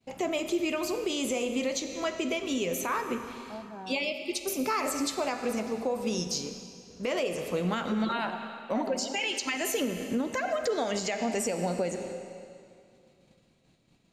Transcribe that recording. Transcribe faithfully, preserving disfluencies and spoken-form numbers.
até meio que viram zumbis, e aí vira tipo uma epidemia, sabe? Uhum. E aí eu fico tipo assim, cara, se a gente for olhar, por exemplo, o Covid, beleza, foi uma, uma, uma coisa diferente, mas assim, não tá muito longe de acontecer alguma coisa